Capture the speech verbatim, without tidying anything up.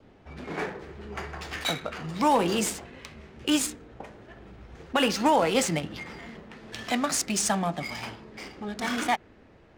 Oh, but Roy is... he's... well, he's Roy, isn't he? There must be some other way. Well, I don't know if that...